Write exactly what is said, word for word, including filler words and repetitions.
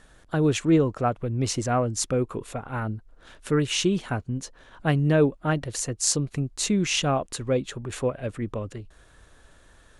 I was real glad when Missus Allen spoke up for Anne, for if she hadn't, I know I'd have said something too sharp to Rachel before everybody.